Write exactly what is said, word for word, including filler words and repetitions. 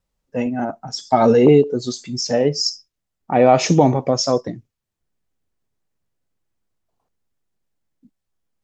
tem a, as paletas, os pincéis. Aí eu acho bom para passar o tempo.